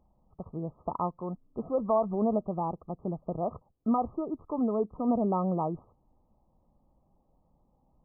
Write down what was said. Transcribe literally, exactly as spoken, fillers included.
wees vir Alkon. Dis voorwaar wonderlike werk wat hulle verrig, maar so iets kom nooit sonder 'n lang lys.